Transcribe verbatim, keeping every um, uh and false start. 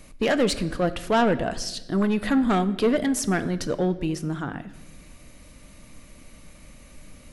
The others can collect flower dust, and when you come home, give it in smartly to the old bees in the hive.